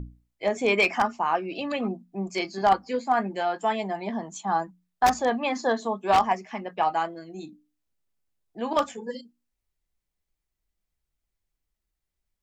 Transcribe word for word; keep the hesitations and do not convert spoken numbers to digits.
而且也得看法语，因为你你也知道，就算你的专业能力很强，但是面试的时候主要还是看你的表达能力。如果除非